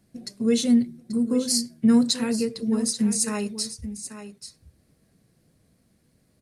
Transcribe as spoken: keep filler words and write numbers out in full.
Vision Google's no target was in sight.